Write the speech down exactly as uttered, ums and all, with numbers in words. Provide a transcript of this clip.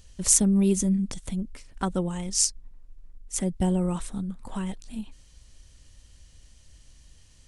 "I've some reason to think otherwise," said Bellerophon quietly.